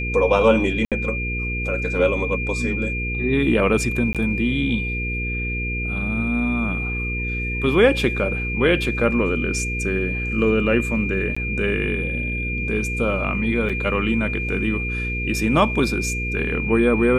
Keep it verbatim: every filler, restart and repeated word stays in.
probado al milímetro para que se vea lo mejor posible. Y ahora sí te entendí. Ah, pues voy a checar, voy a checar lo del este, lo del iPhone de, de, de esta amiga de Carolina que te digo. Y si no, pues este, voy a, voy a ver